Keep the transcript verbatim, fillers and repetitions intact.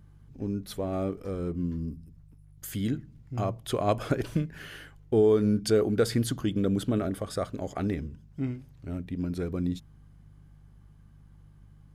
und zwar ähm, viel mhm. abzuarbeiten. Und äh, um das hinzukriegen, da muss man einfach Sachen auch annehmen, mhm. ja, die man selber nicht